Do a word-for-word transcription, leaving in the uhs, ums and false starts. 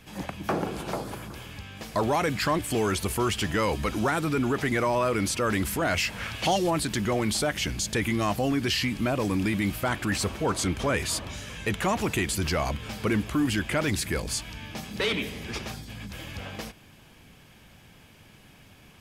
A rotted trunk floor is the first to go, but rather than ripping it all out and starting fresh, Paul wants it to go in sections, taking off only the sheet metal and leaving factory supports in place. It complicates the job, but improves your cutting skills. Baby!